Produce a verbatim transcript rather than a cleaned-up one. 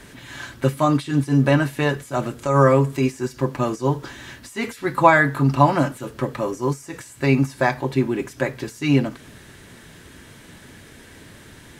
The functions and benefits of a thorough thesis proposal. Six required components of proposals. Six things faculty would expect to see in a